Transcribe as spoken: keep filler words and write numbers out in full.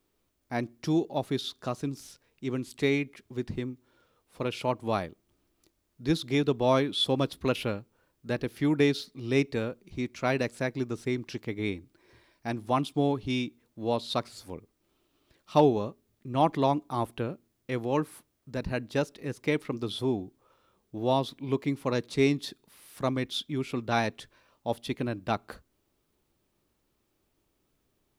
and two of his cousins even stayed with him for a short while. This gave the boy so much pleasure that a few days later he tried exactly the same trick again, and once more he was successful. However, not long after, a wolf that had just escaped from the zoo was looking for a change from its usual diet of chicken and duck.